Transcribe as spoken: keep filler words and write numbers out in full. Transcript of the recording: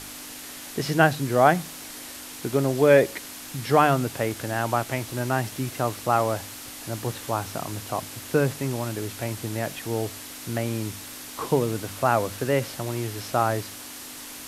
This is nice and dry. We're going to work dry on the paper now by painting a nice detailed flower and a butterfly set on the top. The first thing I want to do is paint in the actual main colour of the flower. For this I want to use the size